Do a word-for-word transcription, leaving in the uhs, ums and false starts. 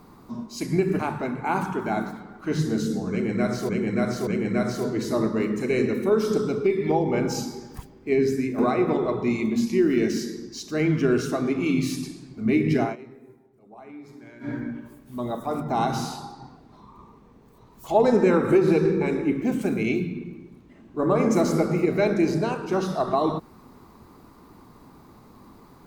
significant happened after that Christmas morning, and that's what, and that's what, and that's what we celebrate today. The first of the big moments is the arrival of the mysterious strangers from the east, the Magi, the wise men, mga pantas. Calling their visit an epiphany reminds us that the event is not just about